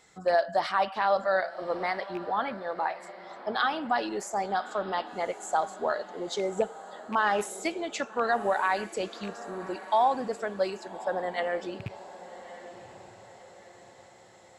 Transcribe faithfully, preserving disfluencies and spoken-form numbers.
the, the high caliber of a man that you want in your life, then I invite you to sign up for Magnetic Self-Worth, which is my signature program where I take you through the, all the different layers of the feminine energy